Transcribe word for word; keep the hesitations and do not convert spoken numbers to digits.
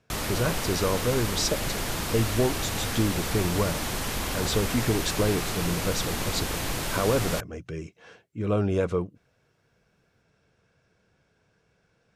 Because actors are very receptive. They want to do the thing well. And so if you can explain it to them in the best way possible, however that may be, you'll only ever